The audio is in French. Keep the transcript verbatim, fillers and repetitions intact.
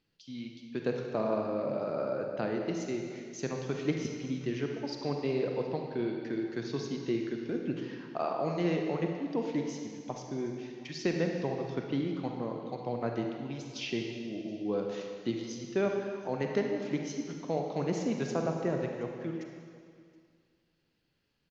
qui, qui peut-être t'a t'a aidé, c'est c'est notre flexibilité. Je pense qu'on est, autant que, que, que société, que peuple, euh, on est, on est plutôt flexible parce que, tu sais, même dans notre pays, quand, on- quand on a des touristes chez nous ou euh, des visiteurs, on est tellement flexible qu'on qu'on essaye de s'adapter avec leur culture.